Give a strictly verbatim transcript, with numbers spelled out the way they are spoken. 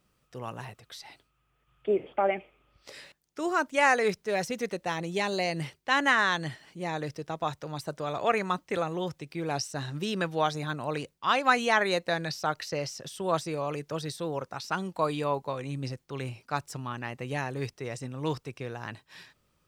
tuloa lähetykseen. Kiitos paljon. Tuhat jäälyyhtyä sytytetään jälleen tänään jäälyyhty-tapahtumasta tuolla Orimattilan Luhtikylässä. Viime vuosihan oli aivan järjetön success. Suosio oli tosi suurta. Sankoin joukoin ihmiset tuli katsomaan näitä jäälyyhtyjä sinne Luhtikylään.